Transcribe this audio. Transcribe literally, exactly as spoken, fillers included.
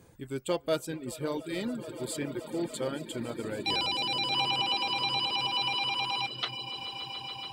If the top button is held in, it will send the call tone to another radio.